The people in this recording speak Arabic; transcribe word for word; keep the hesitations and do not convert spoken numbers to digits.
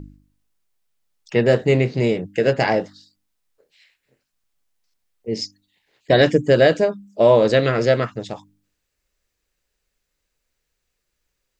كده اتنين اتنين، كده تعادل. اسم. تلاتة تلاتة، اه زي ما زي ما احنا، صح.